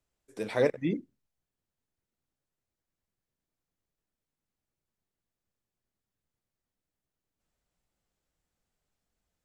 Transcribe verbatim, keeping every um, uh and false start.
الحاجات دي.